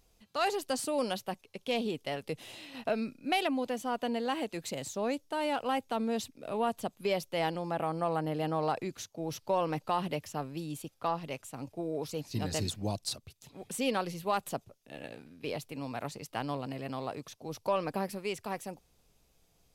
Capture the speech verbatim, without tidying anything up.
Toisesta suunnasta kehitelty. Meille muuten saa tänne lähetykseen soittaa ja laittaa myös WhatsApp-viestejä numeroon nolla neljä nolla yksi kuusi kolme kahdeksan viisi kahdeksan kuusi. Siinä Joten, siis WhatsAppit. Siinä oli siis WhatsApp-viestinumero, siis tämä nolla neljä nolla yksi kuusi kolme kahdeksan viisi kahdeksan kuusi.